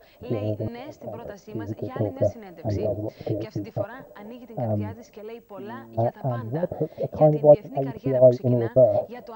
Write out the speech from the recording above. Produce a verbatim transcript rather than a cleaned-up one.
λέει ναι στην πρότασή μας για άλλη μια συνέντευξη. Και αυτή τη φορά ανοίγει την καρδιά της και λέει πολλά για τα πάντα. Για την διεθνή καριέρα που ξεκινά, για το